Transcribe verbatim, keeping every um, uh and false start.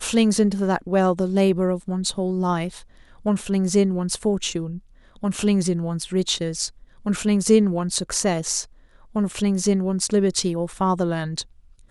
flings into that well the labour of one's whole life. One flings in one's fortune. One flings in one's riches. One flings in one's success. One flings in one's liberty or fatherland.